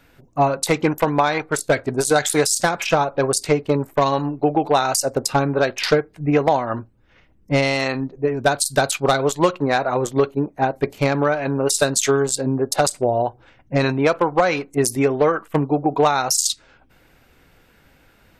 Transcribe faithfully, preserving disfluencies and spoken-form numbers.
uh, taken from my perspective. This is actually a snapshot that was taken from Google Glass at the time that I tripped the alarm. And that's, that's what I was looking at. I was looking at the camera and the sensors and the test wall. And in the upper right is the alert from Google Glass